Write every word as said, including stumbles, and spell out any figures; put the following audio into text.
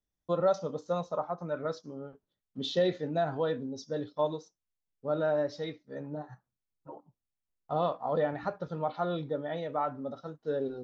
والرسم، بس انا صراحة الرسم مش شايف انها هواية بالنسبة لي خالص، ولا شايف انها اه او يعني حتى في المرحلة الجامعية بعد ما دخلت